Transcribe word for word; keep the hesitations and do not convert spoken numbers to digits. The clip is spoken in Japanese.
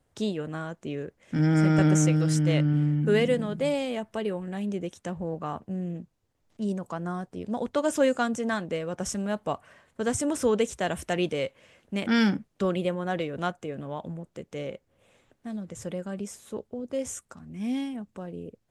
きいよなっていう選択肢として増えるので、やっぱりオンラインでできた方が、うん、いいのかなっていう。まあ夫がそういう感じなんで、私もやっぱ私もそうできたらふたりでね、うん、どうにでもなるよなっていうのは思ってて、なのでそれが理想ですかね、やっぱり。